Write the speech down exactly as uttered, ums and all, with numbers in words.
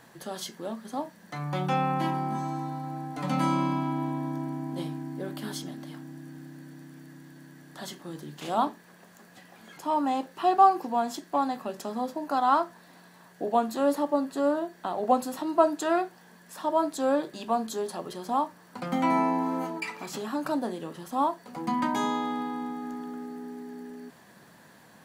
하시고요. 그래서 네, 이렇게 하시면 돼요. 다시 보여드릴게요. 처음에 팔 번, 구 번, 십 번에 걸쳐서 손가락 오 번 줄, 사 번 줄, 아 오 번 줄, 삼 번 줄, 사 번 줄, 이 번 줄 잡으셔서 다시 한 칸 더 내려오셔서